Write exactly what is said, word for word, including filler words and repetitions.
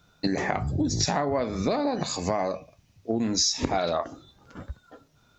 Lḥeqq ur tettɛawadeḍ ara lexbar ur nṣeḥḥa ara.